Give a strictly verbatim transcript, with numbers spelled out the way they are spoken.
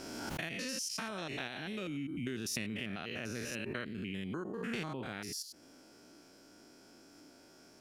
And just, uh, I know you do the same thing as I said earlier. We're real guys.